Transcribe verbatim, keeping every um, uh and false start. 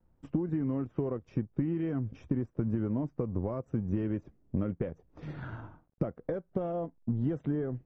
В студии ноль сорок четыре четыреста девяносто двадцать девять ноль пять. Так, это если